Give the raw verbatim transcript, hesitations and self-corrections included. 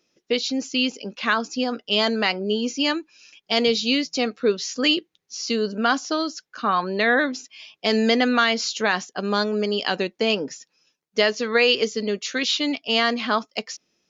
deficiencies in calcium and magnesium, and is used to improve sleep, soothe muscles, calm nerves, and minimize stress, among many other things. Desiree is a nutrition and health expert